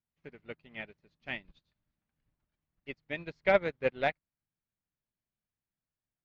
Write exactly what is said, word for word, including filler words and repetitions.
method of looking at it has changed. It's been discovered that lac